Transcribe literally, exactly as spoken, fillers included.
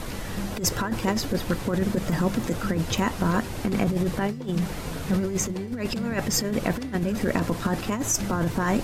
This podcast was recorded with the help of the Craig chatbot and edited by me. I release a new regular episode every Monday through Apple Podcasts, Spotify,